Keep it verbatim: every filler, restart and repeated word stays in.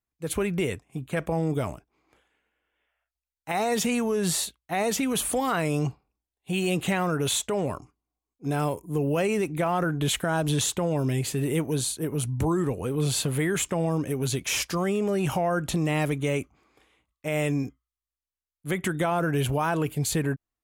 That's what he did. He kept on going. As he was, as he was flying, he encountered a storm. Now, the way that Goddard describes his storm, and he said it was, it was brutal. It was a severe storm. It was extremely hard to navigate. And Victor Goddard is widely considered